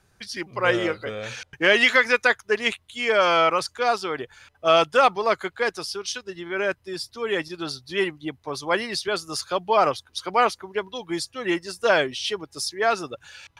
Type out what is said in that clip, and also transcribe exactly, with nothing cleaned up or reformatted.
проехать. Да, да. И они когда так налегке рассказывали. А, да, была какая-то совершенно невероятная история. Один из в дверь мне позвонили, связано с Хабаровском. С Хабаровском у меня много историй, я не знаю, с чем это связано.